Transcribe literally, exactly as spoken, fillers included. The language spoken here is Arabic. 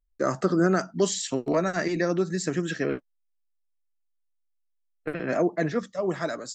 اعتقد ان انا بص، هو انا ايه لغايه دلوقتي لسه ما شفتش خبر. أو انا شفت اول حلقه بس.